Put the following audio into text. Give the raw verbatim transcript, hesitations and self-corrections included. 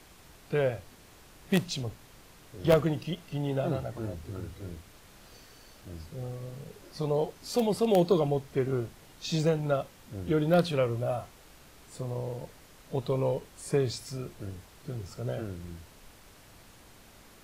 でピッチも逆に 気, 気にならなくなってくるという、そのそもそも音が持ってる自然な、よりナチュラルなその音の性質っていうんですかね、